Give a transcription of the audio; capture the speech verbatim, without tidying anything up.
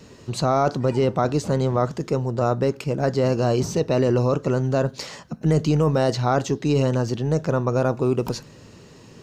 सात बजे पाकिस्तानी वक्त के मुताबिक खेला जाएगा। इससे पहले लाहौर कलंदर अपने तीनों मैच हार चुकी है। नाज़रीन करम, अगर आपको वीडियो पसंद